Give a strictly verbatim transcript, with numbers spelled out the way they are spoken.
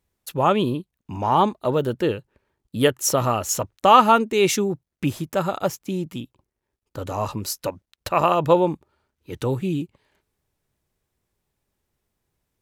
स्वामी माम् अवदत् यत् सः सप्ताहान्तेषु पिहितः अस्तीति। तदाहं स्तब्धः अभवम्, यतो हि